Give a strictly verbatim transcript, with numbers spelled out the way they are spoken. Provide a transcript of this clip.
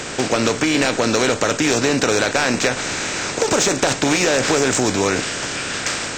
cuando opina, cuando ve los partidos dentro de la cancha. ¿Cómo proyectas tu vida después del fútbol?